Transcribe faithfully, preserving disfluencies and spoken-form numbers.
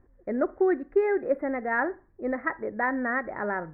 e nokkuuji keewɗi e Sénégal ina haɗɗi ɗannaade alarba